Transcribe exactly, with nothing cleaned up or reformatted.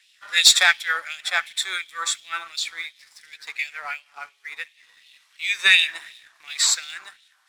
This chapter, uh, chapter two and verse one, let's read through it together. I, I will read it. You then, my son,